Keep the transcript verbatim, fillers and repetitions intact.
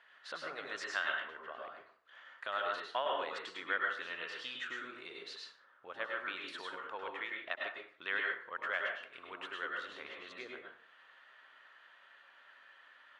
Something of this kind will provide. God is always to be represented as He truly is, whatever be the sort of poetry, epic, lyric, or tragic in which the representation is given.